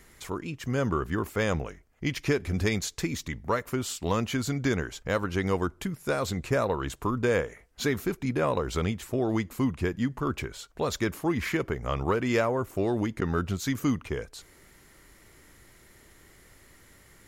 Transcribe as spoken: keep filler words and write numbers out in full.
for each member of your family. Each kit contains tasty breakfasts, lunches, and dinners, averaging over two thousand calories per day. Save fifty dollars on each four-week food kit you purchase. Plus, get free shipping on Ready Hour four-week emergency food kits.